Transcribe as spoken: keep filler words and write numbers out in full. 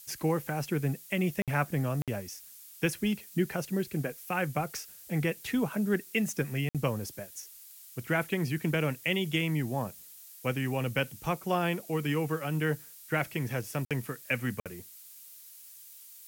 Score faster than anything happening on the ice. This week, new customers can bet five bucks and get two hundred instantly in bonus bets. With DraftKings, you can bet on any game you want. Whether you want to bet the puck line or the over-under, DraftKings has something for everybody.